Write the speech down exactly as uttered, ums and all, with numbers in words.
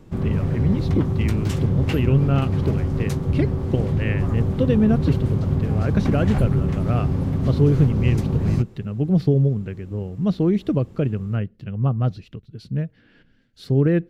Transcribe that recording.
でフェミニストっていう人も本当にいろんな人がいて、結構ねネットで目立つ人とかってわりかしラジカルだから、まあ、そういうふうに見える人もいるっていうのは僕もそう思うんだけど、まあ、そういう人ばっかりでもないっていうのが、まあ、まず一つですね。それ